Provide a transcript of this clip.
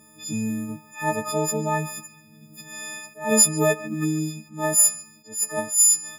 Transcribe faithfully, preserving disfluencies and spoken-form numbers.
You have a closer life. As what we must discuss.